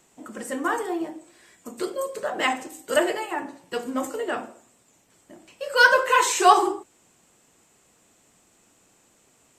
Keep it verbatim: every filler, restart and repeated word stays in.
Fica parecendo uma aranha. Tudo, tudo aberto, tudo arreganhado. Então não fica legal. E quando o cachorro